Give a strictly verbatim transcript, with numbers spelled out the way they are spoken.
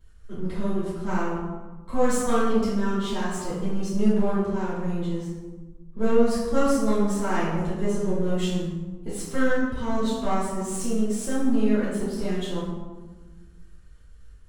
cone of cloud, corresponding to Mount Shasta in these newborn cloud ranges, rose close alongside with a visible motion, its firm, polished bosses seeming so near and substantial.